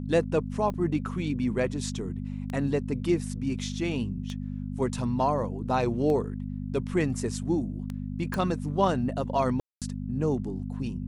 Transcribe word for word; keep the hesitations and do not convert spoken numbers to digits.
Let the proper decree be registered, and let the gifts be exchanged. For tomorrow thy ward, the Princess Wu, becometh one of our most noble queens.